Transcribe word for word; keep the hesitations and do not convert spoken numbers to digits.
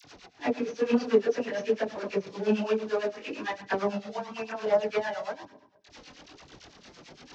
Aquí estoy unos minutos en casita porque estuvo muy, muy, me estaba muy, muy cabreado el día de la hora.